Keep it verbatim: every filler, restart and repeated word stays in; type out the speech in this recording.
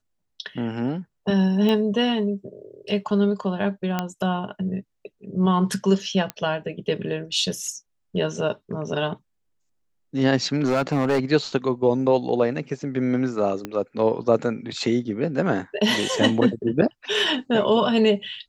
Hı hı. Ee, hem de hani ekonomik olarak biraz daha hani mantıklı fiyatlarda gidebilirmişiz yaza nazaran. Ya şimdi zaten oraya gidiyorsak o gondol olayına kesin binmemiz lazım zaten. O zaten şeyi gibi değil mi? Bir sembol gibi. O hani